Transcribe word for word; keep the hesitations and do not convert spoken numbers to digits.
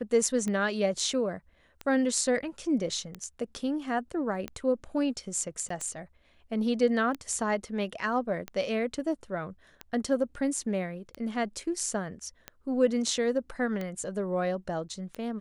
But this was not yet sure, for under certain conditions the king had the right to appoint his successor, and he did not decide to make Albert the heir to the throne until the prince married and had two sons who would ensure the permanence of the royal Belgian family.